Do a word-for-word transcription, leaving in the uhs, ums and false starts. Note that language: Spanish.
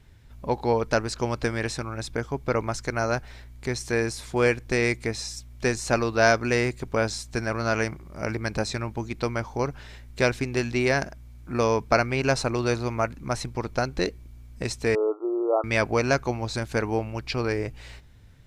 o co- tal vez cómo te mires en un espejo, pero más que nada que estés fuerte, que estés saludable, que puedas tener una ali- alimentación un poquito mejor, que al fin del día, lo, para mí la salud es lo mar- más importante. Este, vi a mi abuela como se enfermó mucho